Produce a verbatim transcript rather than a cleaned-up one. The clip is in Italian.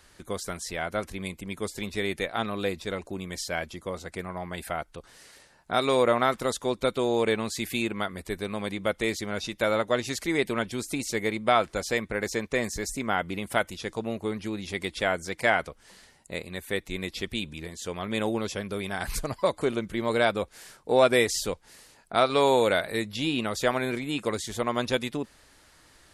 costanziata, altrimenti mi costringerete a non leggere alcuni messaggi, cosa che non ho mai fatto. Allora, un altro ascoltatore, non si firma, mettete il nome di battesimo e la città dalla quale ci scrivete, una giustizia che ribalta sempre le sentenze stimabili, infatti c'è comunque un giudice che ci ha azzeccato. Eh, in effetti è ineccepibile, insomma, almeno uno ci ha indovinato, no? Quello in primo grado o adesso. Allora, eh, Gino, siamo nel ridicolo, si sono mangiati tutti.